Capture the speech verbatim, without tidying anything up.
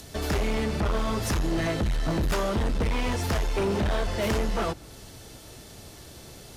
I'm gonna dance like ain't nothing wrong.